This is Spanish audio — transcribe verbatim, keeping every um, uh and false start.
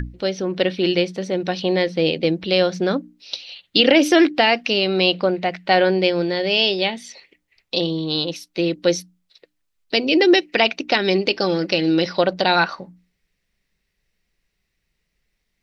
pues un perfil de estas en páginas de, de empleos, ¿no? Y resulta que me contactaron de una de ellas, eh, este, pues vendiéndome prácticamente como que el mejor trabajo.